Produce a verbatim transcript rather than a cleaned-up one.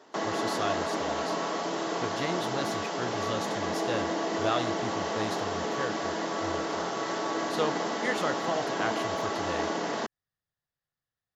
or societal status. But James' message urges us to instead value people based on their character and their heart. So here's our call to action for today.